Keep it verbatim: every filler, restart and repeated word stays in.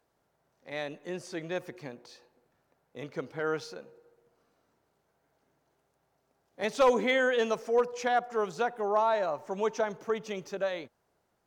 and insignificant in comparison. And so here in the fourth chapter of Zechariah, from which I'm preaching today,